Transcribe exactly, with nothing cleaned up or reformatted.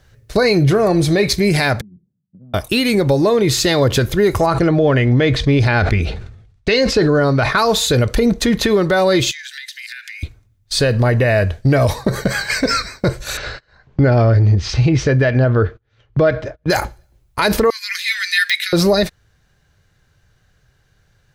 Playing drums makes me happy. Uh, eating a bologna sandwich at three o'clock in the morning makes me happy. Dancing around the house in a pink tutu and ballet shoes makes me happy, said my dad. No. No, he said that never. But yeah, I'd throw a little humor in there because life